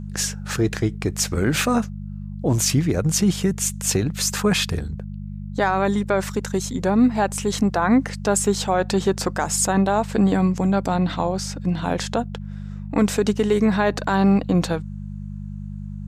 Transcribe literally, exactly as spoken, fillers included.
Friederike Zwölfer und Sie werden sich jetzt selbst vorstellen. Ja, aber lieber Friedrich Idam, herzlichen Dank, dass ich heute hier zu Gast sein darf in Ihrem wunderbaren Haus in Hallstatt und für die Gelegenheit, ein Interview